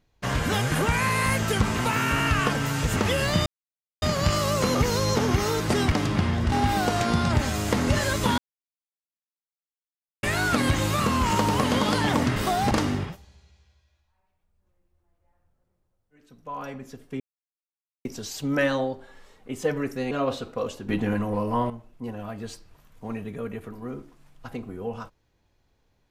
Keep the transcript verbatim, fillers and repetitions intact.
It's a vibe, it's a feel, it's a smell, it's everything I was supposed to be doing all along. You know, I just wanted to go a different route. I think we all have.